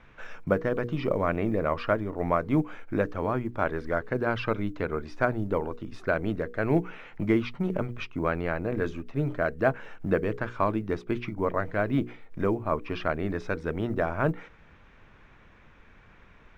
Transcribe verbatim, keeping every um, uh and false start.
بە تایبەتیش ئەوانەی لە ناوشاری ڕۆمادی و لە تەواوی پارێزگاکەدا شەڕی تێرۆریستانی دەوڵەتی ئیسلامی دەکەن و گەیشتنی ئەم پشتیوانیانە لە زووترین کاتدا دەبێتە خاڵی دەستپێکی گۆڕانکاری لەو هاوکێشانەی لەسەر زەمین داهان